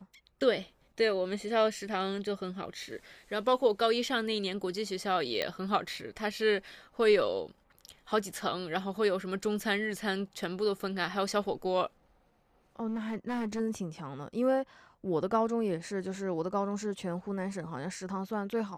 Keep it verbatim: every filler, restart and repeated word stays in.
对对，我们学校食堂就很好吃，然后包括我高一上那一年国际学校也很好吃，它是会有好几层，然后会有什么中餐日餐全部都分开，还有小火锅。哦，那还那还真的挺强的，因为我的高中也是，就是我的高中是全湖南省好像食堂算最好